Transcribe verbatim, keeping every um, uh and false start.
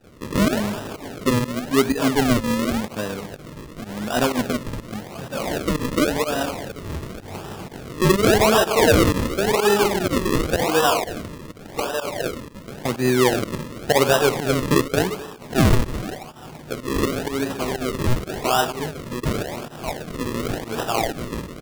will be implemented pero I don't want to for the for that implementation